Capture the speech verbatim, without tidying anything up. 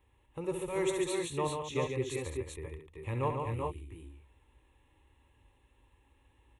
and the first is not yet expected, cannot be.